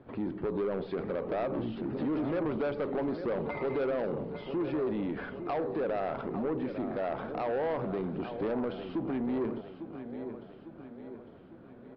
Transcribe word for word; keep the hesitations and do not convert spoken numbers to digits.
que poderão ser tratados, e os membros desta comissão poderão sugerir, alterar, modificar a ordem dos temas, suprimir